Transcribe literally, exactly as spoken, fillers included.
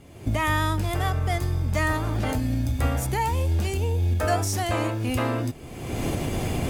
Down and up and down and stay the same.